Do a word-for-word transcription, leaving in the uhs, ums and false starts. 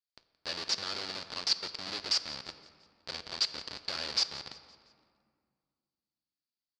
that it's not only possible to live a smooth, but possible to die a smooth.